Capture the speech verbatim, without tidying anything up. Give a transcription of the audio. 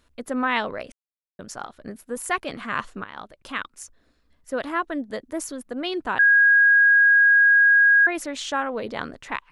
It's a mile race himself, and it's the second half mile that counts. So it happened that this was the main thought. Racers shot away down the track.